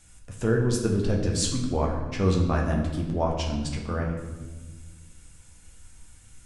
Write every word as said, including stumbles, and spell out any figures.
A third was the detective Sweetwater, chosen by them to keep watch on Mister Gray.